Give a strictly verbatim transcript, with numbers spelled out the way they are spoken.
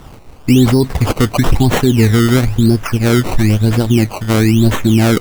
Les autres statuts français des réserves naturelles sont les réserves naturelles nationales